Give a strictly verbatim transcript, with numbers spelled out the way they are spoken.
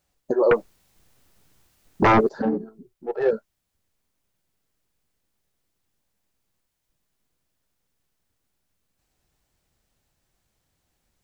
حلو قوي. ده بتخيل مبهرة.